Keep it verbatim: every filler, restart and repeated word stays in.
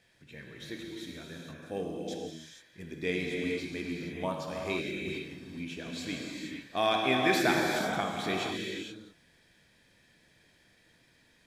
For January sixth, we'll see how that unfolds in the days, weeks, maybe even months ahead. We, we shall see. Uh, in this hour's conversation,